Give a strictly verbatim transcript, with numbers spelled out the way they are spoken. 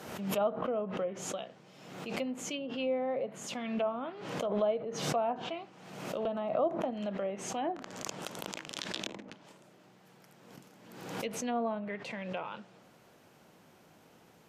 Velcro bracelet. You can see here it's turned on, the light is flashing, but when I open the bracelet, it's no longer turned on.